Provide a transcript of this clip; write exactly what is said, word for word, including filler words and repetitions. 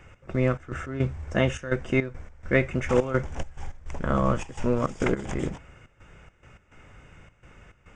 me up for free. Thanks, Shark Q. Great controller. Now let's just move on to the review.